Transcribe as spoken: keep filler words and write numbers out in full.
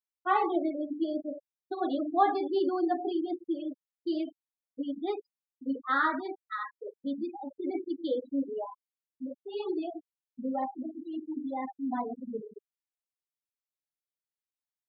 hydrogen in case of sodium. What did we do in the previous case? case? We did, we added acid. We did acidification reaction. The same way, do acidification reaction by acidity.